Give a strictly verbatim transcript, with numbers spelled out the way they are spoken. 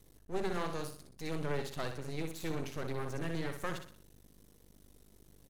winning all those the underage titles, the youth two and twenty-ones, and then in your first